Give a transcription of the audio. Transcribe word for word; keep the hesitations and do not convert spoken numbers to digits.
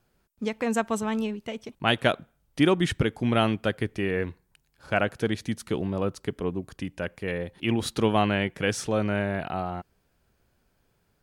Ďakujem za pozvanie, vítajte. Majka, ty robíš pre Qumran také tie charakteristické umelecké produkty, také ilustrované, kreslené a